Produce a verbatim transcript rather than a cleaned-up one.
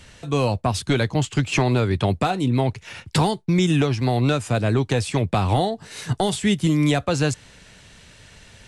D'abord parce que la construction neuve est en panne, il manque trente mille logements neufs à la location par an. Ensuite, il n'y a pas assez...